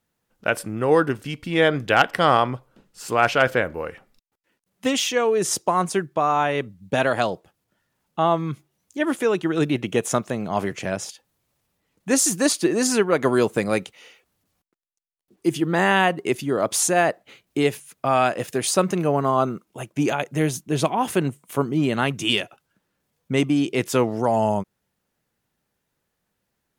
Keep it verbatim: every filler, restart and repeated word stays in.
That's nordvpn.com slash iFanboy. This show is sponsored by BetterHelp. Um, you ever feel like you really need to get something off your chest? This is this this is a, like a real thing. Like, if you're mad, if you're upset, if uh, if there's something going on, like the uh, there's there's often for me an idea. Maybe it's a wrong.